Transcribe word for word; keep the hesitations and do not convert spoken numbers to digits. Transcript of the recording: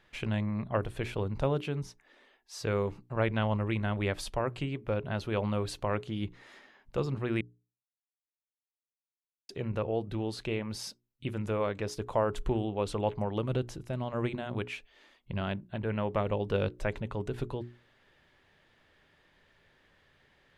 mentioning artificial intelligence. So right now on Arena we have Sparky, but as we all know, Sparky doesn't really in the old Duels games, even though I guess the card pool was a lot more limited than on Arena, which, you know, I, I don't know about all the technical difficulties.